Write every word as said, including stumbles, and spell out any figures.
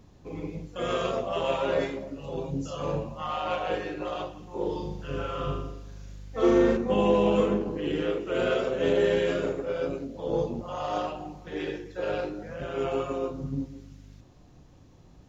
Unser Heiland Herr, den wollen wir verehren und anbeten, Herr.